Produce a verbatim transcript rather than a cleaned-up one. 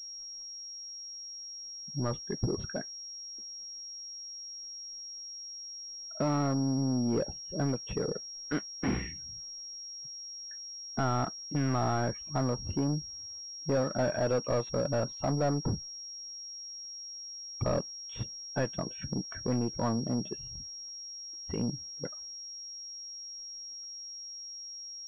Must be blue sky. Um, yes, I'm a cheerer. uh, in my final theme, here I added also a sun lamp, but I don't think we need one in this scene here.